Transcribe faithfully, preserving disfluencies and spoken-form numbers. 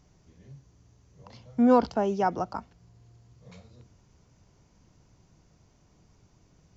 мертвое яблоко